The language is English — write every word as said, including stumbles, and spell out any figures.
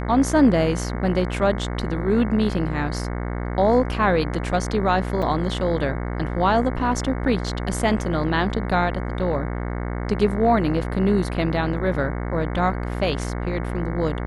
On Sundays, when they trudged to the rude meeting house, all carried the trusty rifle on the shoulder, and while the pastor preached, a sentinel mounted guard at the door, to give warning if canoes came down the river or a dark face peered from the wood.